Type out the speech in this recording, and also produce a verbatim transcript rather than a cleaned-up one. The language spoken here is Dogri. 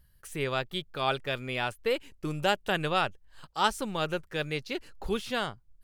ग्राह्‌क सेवा गी काल करने आस्तै तुं'दा धन्नवाद। अस मदद करने च खुश आं।